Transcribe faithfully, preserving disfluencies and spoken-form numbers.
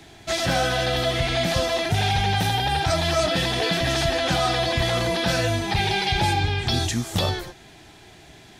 To fuck.